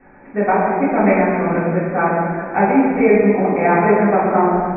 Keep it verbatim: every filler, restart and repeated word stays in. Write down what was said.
de participa bem a sua representação. A gente fez a apresentação